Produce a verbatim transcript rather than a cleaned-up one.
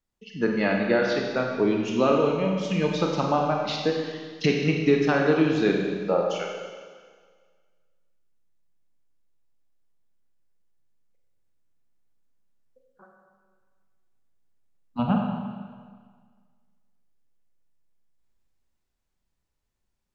şekilde mi yani gerçekten oyuncularla oynuyor musun yoksa tamamen işte teknik detayları üzerinde mi daha çok? Aha.